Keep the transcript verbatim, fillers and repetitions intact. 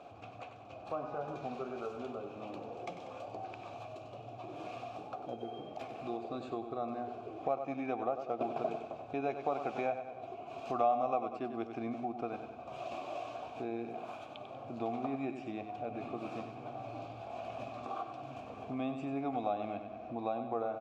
पाँच चार में फोन करके दस दिन लाइव देखो दोस्तों शौक कराने भरती ली बड़ा अच्छा कबूतर है। यदा एक बार कटिया उड़ान वाला बच्चे बेहतरीन कबूतर है तो दुम भी अच्छी है। यह देखो तुम मेन चीज़ है कि मुलायम है, मुलायम बड़ा है।